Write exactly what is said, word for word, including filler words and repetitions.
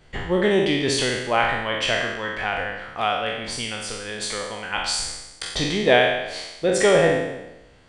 we're going to do this sort of black and white checkerboard pattern, uh, like we've seen on some of the historical maps. To do that, let's go ahead